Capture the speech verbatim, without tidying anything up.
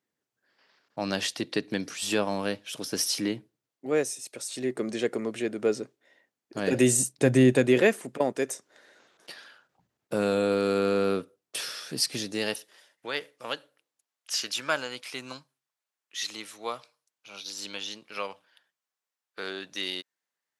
En acheter peut-être même plusieurs en vrai, je trouve ça stylé. Ouais, c'est super stylé comme déjà comme objet de base. Tu as Ouais. des i tu as des tu as des refs ou pas en tête? Heu, est-ce que j'ai des refs? Ouais, en fait, j'ai du mal avec les noms. Je les vois, genre je les imagine, genre, heu, des